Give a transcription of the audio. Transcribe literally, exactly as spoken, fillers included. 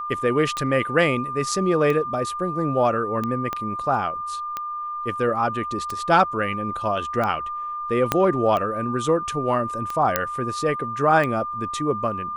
If they wish to make rain, they simulate it by sprinkling water or mimicking clouds. If their object is to stop rain and cause drought, they avoid water and resort to warmth and fire for the sake of drying up the too abundant